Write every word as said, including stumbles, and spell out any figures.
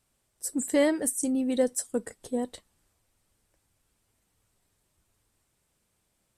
Zum Film ist sie nie wieder zurückgekehrt.